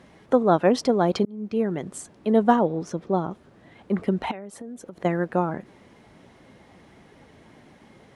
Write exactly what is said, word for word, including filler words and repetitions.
The lovers delight in endearments, in avowals of love, in comparisons of their regard.